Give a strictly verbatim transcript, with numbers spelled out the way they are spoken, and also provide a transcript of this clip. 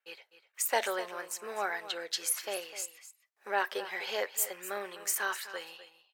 settling once more on Georgie's face, rocking her hips and moaning softly.